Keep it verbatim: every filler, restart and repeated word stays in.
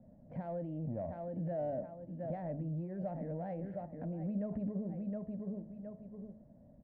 Tality, yeah. Tality, the, the yeah, the years off your life. Off your I mean, life. we know people who we know people who we know people who